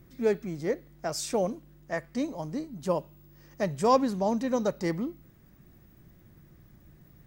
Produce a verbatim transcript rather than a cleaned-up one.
P Y P Z as shown acting on the job, and job is mounted on the table